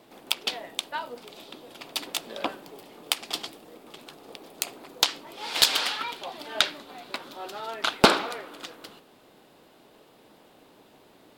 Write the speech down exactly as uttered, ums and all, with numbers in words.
Yeah, that was yeah. I know, I know.